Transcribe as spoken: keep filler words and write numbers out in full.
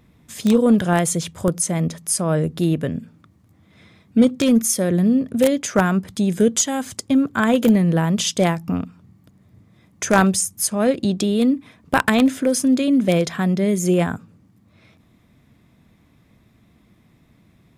vierunddreißig Prozent Zoll geben. Mit den Zöllen will Trump die Wirtschaft im eigenen Land stärken. Trumps Zollideen beeinflussen den Welthandel sehr.